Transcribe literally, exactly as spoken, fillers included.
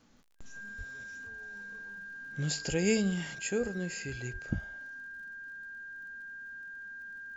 настроение черный филипп